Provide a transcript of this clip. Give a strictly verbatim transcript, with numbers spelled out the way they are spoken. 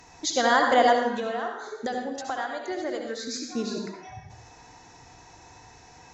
en general per a la millora d'alguns paràmetres de l'exercici físic.